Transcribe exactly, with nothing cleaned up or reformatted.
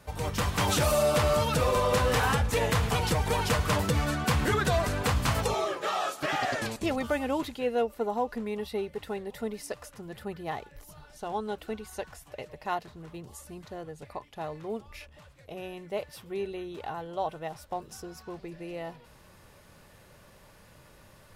Yeah, we bring it all together for the whole community between the twenty-sixth and the twenty-eighth. So on the twenty-sixth at the Carterton Events Centre there's a cocktail launch, and that's really a lot of our sponsors will be there.